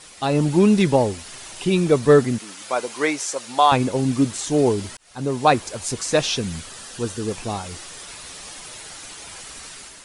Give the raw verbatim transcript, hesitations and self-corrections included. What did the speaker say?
I am Gundebald, King of Burgundy, by the grace of mine own good sword, and the right of succession, was the reply.